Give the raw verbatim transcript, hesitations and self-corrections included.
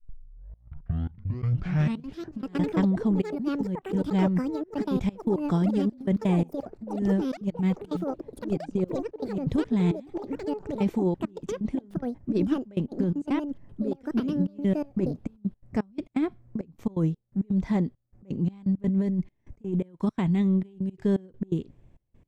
Hai, tăng không đến mười ki lô gam vì thai phụ có những vấn đề như nghiện ma túy, nghiện rượu, nghiện thuốc lá. Thai phụ bị chấn thương, bị mắc bệnh cường giáp, bị các bệnh như bệnh tim, cao huyết áp, bệnh phổi, viêm thận, bệnh gan, vân vân thì đều có khả năng gây nguy cơ bị